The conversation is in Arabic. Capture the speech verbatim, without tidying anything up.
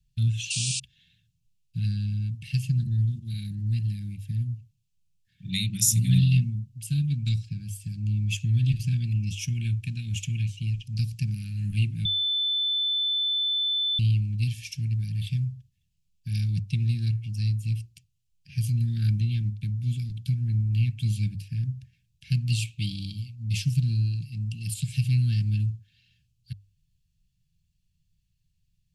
أوي في الشغل. أه بحس ان الموضوع بقى ممل اوي، فاهم؟ ليه بس كده؟ ممل بسبب الضغط، بس يعني مش ممل بسبب ان الشغل وكده والشغل كتير، الضغط بقى رهيب اوي. المدير في الشغل بقى رخم، أه والتيم ليدر زي الزفت. بحس ان هو الدنيا بتبوظ اكتر من ان هي بتظبط، فاهم؟ محدش بي... بيشوف ال- ال- الصح فين ويعمله.